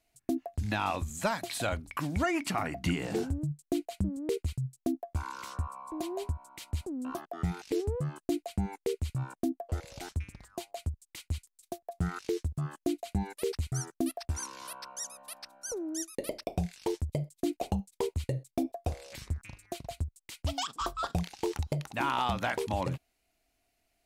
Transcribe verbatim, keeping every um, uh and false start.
Now that's a great idea. Now that's more.